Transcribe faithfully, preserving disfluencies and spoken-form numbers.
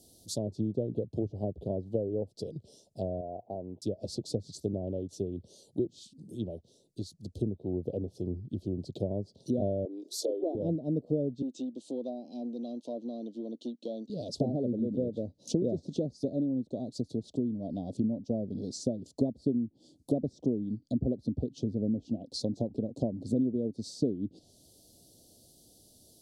society, you don't get Porsche hypercars very often, uh, and yeah, a successor to the nine eighteen, which, you know, is the pinnacle of anything if you're into cars. Yeah. Um, so well, yeah. and, and the Carrera G T before that, and the nine fifty-nine if you want to keep going. Yeah, it's one hell of a lineage. Shall we yeah. just suggest that anyone who's got access to a screen right now, if you're not driving, it's safe. Grab some, grab a screen and pull up some pictures of Emission X on Top Gear dot com, because then you'll be able to see